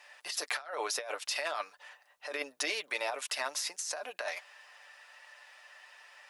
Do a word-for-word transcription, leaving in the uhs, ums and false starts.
Mister Kara was out of town, had indeed been out of town since Saturday.